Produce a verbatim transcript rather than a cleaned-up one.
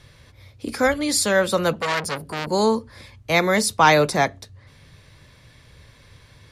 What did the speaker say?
He currently serves on the boards of Google, Amyris Biotech,